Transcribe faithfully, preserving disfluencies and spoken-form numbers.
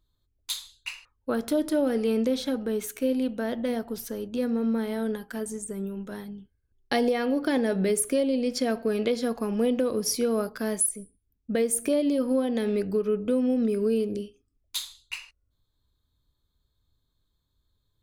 Watoto waliendesha baiskeli baada ya kusaidia mama yao na kazi za nyumbani. Alianguka na baiskeli licha ya kuendesha kwa mwendo usio wa kasi. Baiskeli huwa na migurudumu miwili.